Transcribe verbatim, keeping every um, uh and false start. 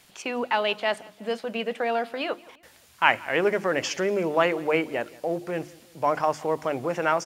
to L H S, this would be the trailer for you. Hi, are you looking for an extremely lightweight yet open bunkhouse floor plan with an outside